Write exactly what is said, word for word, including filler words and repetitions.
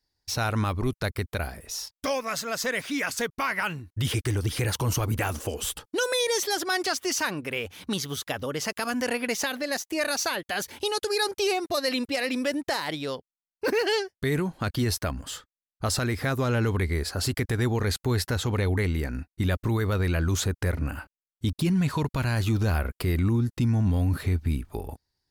Esa arma bruta que traes. ¡Todas las herejías se pagan! Dije que lo dijeras con suavidad, Faust. ¡No mires las manchas de sangre! Mis buscadores acaban de regresar de las tierras altas y no tuvieron tiempo de limpiar el inventario. Pero aquí estamos. Has alejado a la lobreguez, así que te debo respuesta sobre Aurelian y la prueba de la luz eterna. ¿Y quién mejor para ayudar que el último monje vivo?